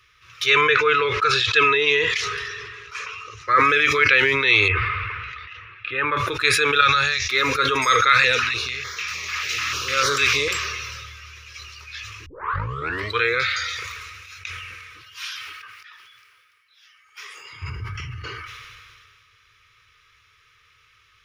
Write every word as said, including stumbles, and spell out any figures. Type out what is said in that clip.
Game में कोई lock का सिस्टम नहीं है, पाम में भी कोई टाइमिंग नहीं है। गेम आपको कैसे मिलाना है, गेम का जो मार्का है आप देखिए, यहाँ से देखिए पड़ेगा।